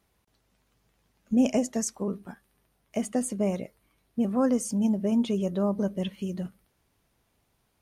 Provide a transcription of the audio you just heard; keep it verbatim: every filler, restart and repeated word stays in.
Mi estas kulpa; estas vere, mi volis min venĝi je duobla perfido.